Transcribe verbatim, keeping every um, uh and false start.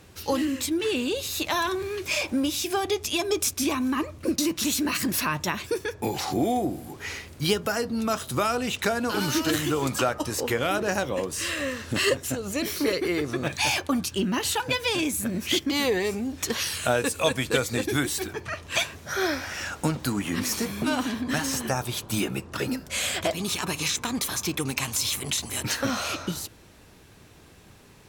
Und mich, ähm, mich würdet ihr mit Diamanten glücklich machen, Vater. Oho, ihr beiden macht wahrlich keine Umstände und sagt es gerade heraus. So sind wir eben. Und immer schon gewesen. Stimmt. Als ob ich das nicht wüsste. Und du, Jüngste, was darf ich dir mitbringen? Da bin ich aber gespannt, was die dumme Gans sich wünschen wird. Ich